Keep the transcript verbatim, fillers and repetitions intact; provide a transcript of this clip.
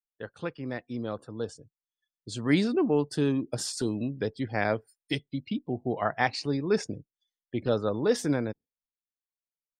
They're clicking that email to listen. It's reasonable to assume that you have fifty people who are actually listening, because a listening